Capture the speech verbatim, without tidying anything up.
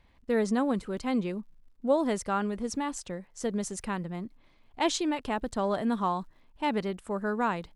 "There is no one to attend you. Wool has gone with his master," said Missus Condiment, as she met Capitola in the hall, habited for her ride.